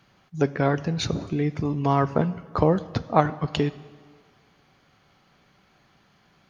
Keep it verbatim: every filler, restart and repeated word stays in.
The gardens of Little Malvern Court are ok.